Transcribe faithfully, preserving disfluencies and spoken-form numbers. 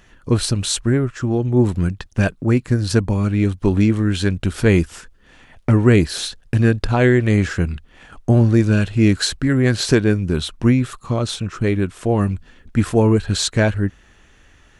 of some spiritual movement that wakens a body of believers into faith, a race, an entire nation, only that he experienced it in this brief, concentrated form before it has scattered.